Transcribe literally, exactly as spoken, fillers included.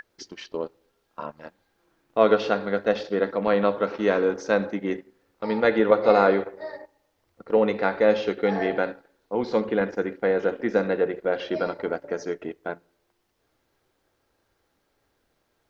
Krisztustól. Ámen. Hallgassák meg a testvérek a mai napra kijelölt szent igét, amint megírva találjuk a Krónikák első könyvében, a huszonkilencedik fejezet tizennegyedik versében a következőképpen.